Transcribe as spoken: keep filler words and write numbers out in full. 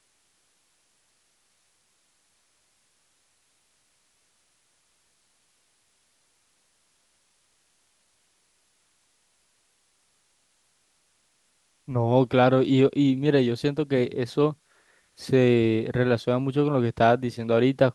No, claro, y, y mira, yo siento que eso se relaciona mucho con lo que estabas diciendo ahorita,